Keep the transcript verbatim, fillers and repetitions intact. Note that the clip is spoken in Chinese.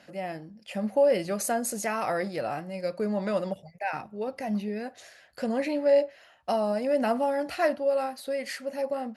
店全坡也就三四家而已了，那个规模没有那么宏大。我感觉可能是因为，呃，因为南方人太多了，所以吃不太惯